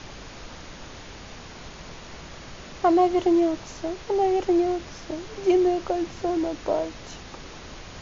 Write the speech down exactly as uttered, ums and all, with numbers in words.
Она вернется, она вернется. Единое кольцо на пальчик.